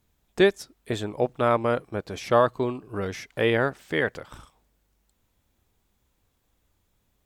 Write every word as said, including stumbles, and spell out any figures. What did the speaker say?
Dit is een opname met de Sharkoon Rush E R veertig.